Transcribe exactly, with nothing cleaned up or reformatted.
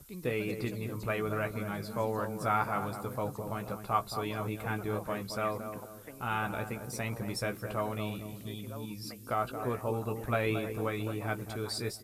they didn't even play with a recognised forward, and Zaha was the focal point up top, so you know he can't do it by himself. And I think the same can be said for Tony. He, he's got good hold of play, the way he had the two assists